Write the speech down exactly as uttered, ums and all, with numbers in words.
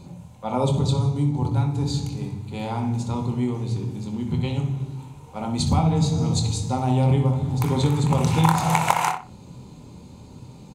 para dos personas muy importantes que, que han estado conmigo desde, desde muy pequeño, para mis padres, a los que están allá arriba. Este concierto es para ustedes.